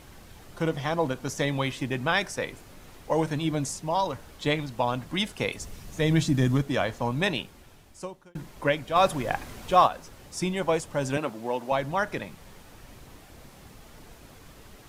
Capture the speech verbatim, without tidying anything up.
could have handled it the same way she did MagSafe, or with an even smaller James Bond briefcase, same as she did with the iPhone Mini. So could Greg Joswiak, Jaws, Senior Vice President of Worldwide Marketing.